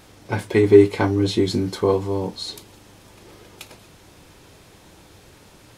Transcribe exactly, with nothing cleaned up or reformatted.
F P V cameras using twelve volts.